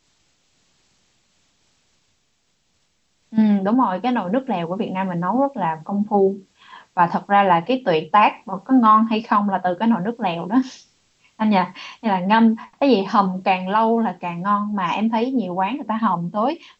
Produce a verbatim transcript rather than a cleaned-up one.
Ừm, đúng rồi, cái nồi nước lèo của Việt Nam mình nấu rất là công phu, và thật ra là cái tuyệt tác mà có ngon hay không là từ cái nồi nước lèo đó, anh nhỉ? Như là ngâm cái gì hầm càng lâu là càng ngon, mà em thấy nhiều quán người ta hầm tới